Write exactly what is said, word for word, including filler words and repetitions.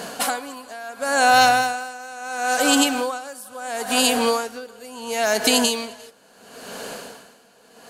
من آبائهم وأزواجهم وذرياتهم